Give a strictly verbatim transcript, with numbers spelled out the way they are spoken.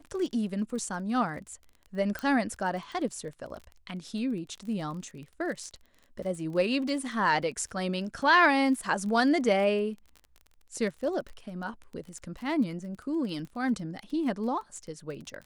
roughly even for some yards. Then Clarence got ahead of Sir Philip, and he reached the elm tree first. But as he waved his hat, exclaiming, "Clarence has won the day," Sir Philip came up with his companions and coolly informed him that he had lost his wager.